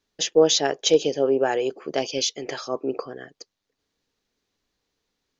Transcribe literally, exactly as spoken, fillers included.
باشد چه کتابی برای کودکش انتخاب می‌کند.